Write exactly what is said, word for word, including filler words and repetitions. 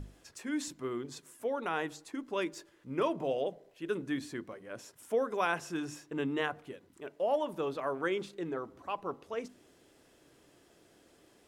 two spoons, four knives, two plates, no bowl. She doesn't do soup, I guess. Four glasses and a napkin. And all of those are arranged in their proper place.